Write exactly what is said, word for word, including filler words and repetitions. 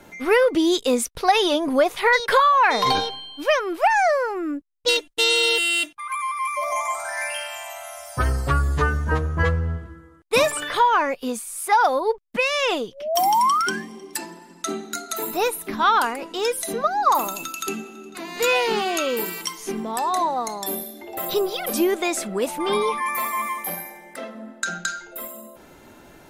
Ruby is playing with her beep, car. Beep. Vroom, vroom. Beep, beep. This car is so big. This car is small. Big, small. Can you do this with me?